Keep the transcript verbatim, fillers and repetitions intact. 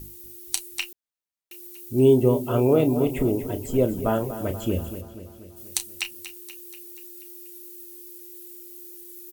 Ng'injo ang'wen mochung' achiel bang' machielo.